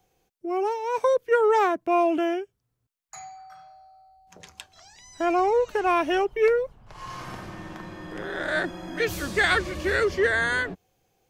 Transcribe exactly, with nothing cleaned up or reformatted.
Well, I hope you're right, Baldy. Hello, can I help you? Uh, Mister Constitution?